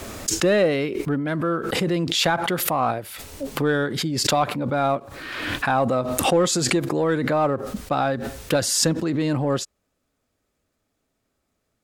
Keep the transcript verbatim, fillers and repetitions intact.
Today, remember hitting chapter five, where he's talking about how the horses give glory to God by just simply being horses.